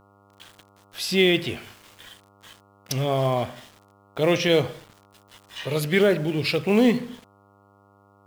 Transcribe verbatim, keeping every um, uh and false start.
все эти. Короче, разбирать буду шатуны.